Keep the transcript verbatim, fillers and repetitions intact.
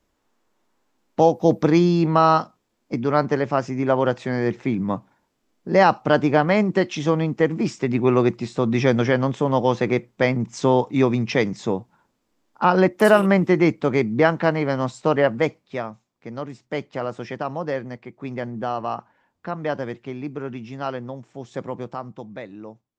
poco prima e durante le fasi di lavorazione del film. Le ha praticamente, ci sono interviste di quello che ti sto dicendo, cioè non sono cose che penso io Vincenzo. Ha letteralmente detto che Biancaneve è una storia vecchia, che non rispecchia la società moderna e che quindi andava cambiata perché il libro originale non fosse proprio tanto bello.